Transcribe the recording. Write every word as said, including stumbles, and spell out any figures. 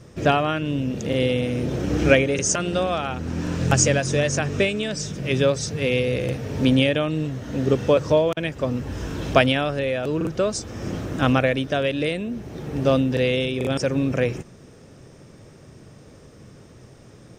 Estaban eh, regresando a, hacia la ciudad de Saspeños. Ellos eh, vinieron, un grupo de jóvenes con acompañados de adultos, a Margarita Belén, donde iban a hacer un rescate.